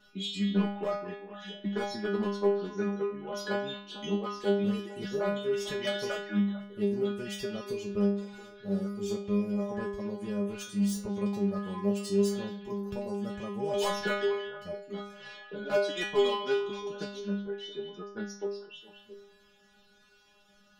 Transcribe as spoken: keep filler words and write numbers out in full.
iż dziwne układy i teraz wiadomo co prezydent robił łaskawie, czy nie łaskawie. Nie było wyjściem na to, nie było wyjściem na to, żeby, żeby obaj panowie weszli z powrotem na wolność. Jest to ponowne prawo łaskawie. Znaczy nie ponowne, tylko skuteczne wejście, może w ten sposób.